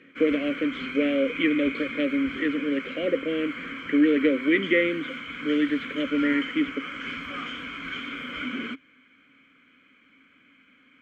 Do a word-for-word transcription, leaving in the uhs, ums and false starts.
for the offense as well, even though Kirk Cousins isn't really called upon to really go win games, really just a complimentary piece with